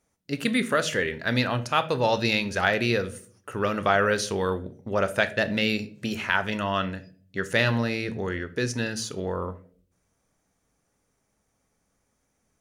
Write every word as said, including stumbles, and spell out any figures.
It can be frustrating. I mean, on top of all the anxiety of coronavirus or what effect that may be having on your family or your business or